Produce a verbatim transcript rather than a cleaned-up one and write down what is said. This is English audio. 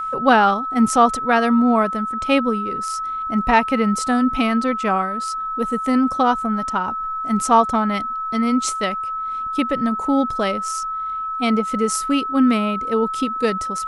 it well and salt it rather more than for table use, and pack it in stone pans or jars, with a thin cloth on the top, and salt on it an inch thick. Keep it in a cool place, and if it is sweet when made, it will keep good till spring.